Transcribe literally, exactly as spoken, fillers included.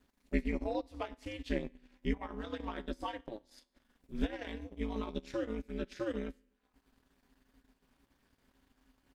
If you hold to my teaching, you are really my disciples. Then you will know the truth, and the truth